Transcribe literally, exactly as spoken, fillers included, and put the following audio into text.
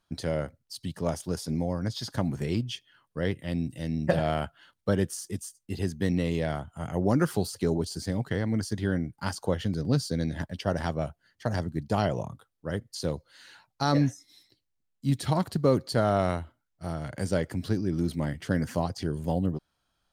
to speak less, listen more, and it's just come with age, right? And and uh, but it's it's it has been a uh, a wonderful skill, which is saying, okay, I'm going to sit here and ask questions and listen and, and try to have a try to have a good dialogue, right? So, um, yes. you talked about uh, uh, as I completely lose my train of thoughts here, vulnerability.